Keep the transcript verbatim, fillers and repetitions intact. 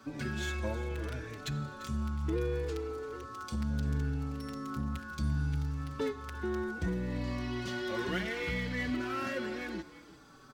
It's alright. A rainy night in